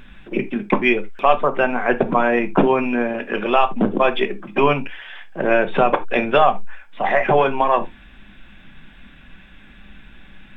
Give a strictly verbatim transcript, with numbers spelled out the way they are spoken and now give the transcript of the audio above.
بشكل كبير، خاصة عندما يكون إغلاق مفاجئ بدون سابق إنذار. صحيح هو المرض